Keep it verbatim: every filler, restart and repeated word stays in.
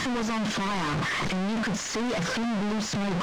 was on fire, and you could see a thin blue smoke